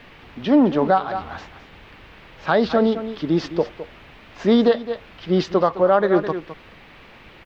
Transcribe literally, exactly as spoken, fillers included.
順序があります。最初にキリスト、次いでキリストが来られると